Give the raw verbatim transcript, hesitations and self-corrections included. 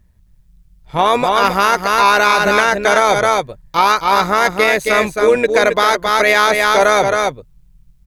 हम अहाँक आराधना करब आ अहाँकेँ सम्पूर्ण करबाक प्रयास करब।